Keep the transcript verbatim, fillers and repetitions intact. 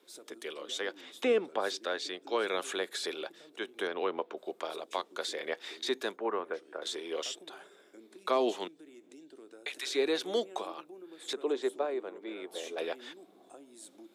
tiloissa ja tempaistaisiin koiran fleksillä tyttöjen uimapuku päällä pakkaseen ja sitten pudotettaisiin jostain. Kauhun ehtisi edes mukaan. Se tulisi päivän viiveellä ja